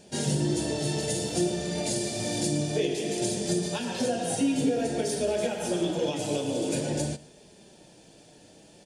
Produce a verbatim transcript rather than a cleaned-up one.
Vedi, anche la zingara e questo ragazzo hanno trovato l'amore.